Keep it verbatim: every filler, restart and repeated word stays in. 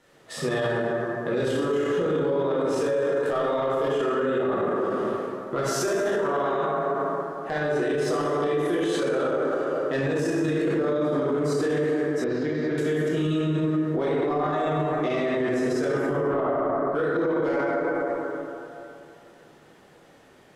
snare, and this works really well, like I said, caught a lot of fish already on it. My second rod has a sonic bait fish setup, and this is the Cabela's moving stick. It's a six to fifteen weight line, and it's a seven foot rod. Great little bat.